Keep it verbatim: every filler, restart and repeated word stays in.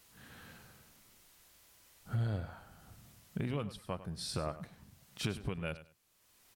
These ones fucking suck. Just putting that